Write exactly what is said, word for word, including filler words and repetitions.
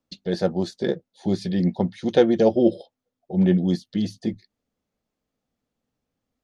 nicht besser wusste, fuhr sie den Computer wieder hoch, um den U S B-Stick